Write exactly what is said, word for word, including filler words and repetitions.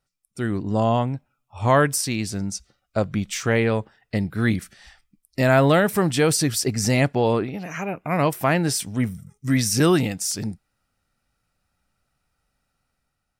through long, hard seasons of betrayal and grief. And I learned from Joseph's example, you know, how to, I don't know, find this re- resilience and